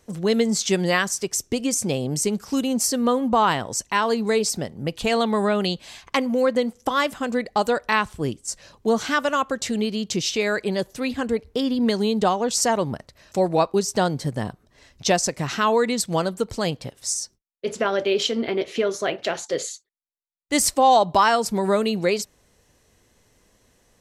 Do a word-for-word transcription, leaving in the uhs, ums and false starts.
women's gymnastics biggest names, including Simone Biles, Aly Raisman, Michaela Maroney, and more than five hundred other athletes, will have an opportunity to share in a three hundred eighty million dollars settlement for what was done to them. Jessica Howard is one of the plaintiffs. It's validation, and it feels like justice. This fall, Biles, Maroney, Raisman,